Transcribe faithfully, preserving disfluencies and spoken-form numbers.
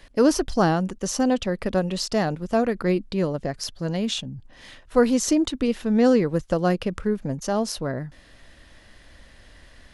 It was a plan that the senator could understand without a great deal of explanation, for he seemed to be familiar with the like improvements elsewhere.